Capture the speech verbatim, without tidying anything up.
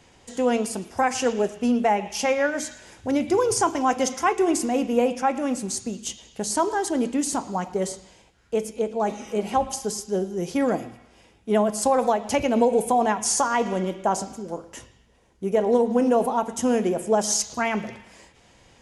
Doing some pressure with beanbag chairs. When you're doing something like this, try doing some A B A, try doing some speech, because sometimes when you do something like this, it's it like it helps the, the, the hearing. You know, it's sort of like taking the mobile phone outside when it doesn't work. You get a little window of opportunity if less scrambled.